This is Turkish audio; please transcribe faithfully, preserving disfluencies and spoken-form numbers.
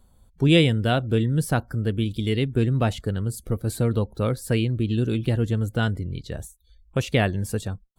Bu yayında bölümümüz hakkında bilgileri bölüm başkanımız Profesör Doktor Sayın Billur Ülger hocamızdan dinleyeceğiz. Hoş geldiniz hocam.